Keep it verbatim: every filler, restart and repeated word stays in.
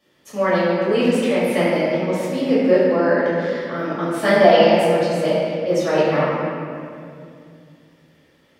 This morning we believe is transcendent and will speak a good word um, on Sunday as much as it is right now.